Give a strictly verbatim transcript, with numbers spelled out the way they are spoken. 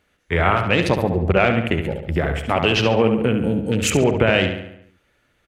Ja, meestal van de bruine kikker, juist. Nou, er is nog een, een, een soort bij